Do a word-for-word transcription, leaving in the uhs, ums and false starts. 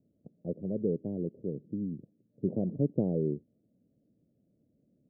เอาคำว่า data literacy คือความเข้าใจ